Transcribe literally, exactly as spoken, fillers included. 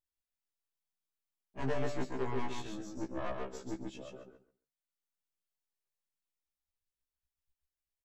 And then its relations with others, with each other.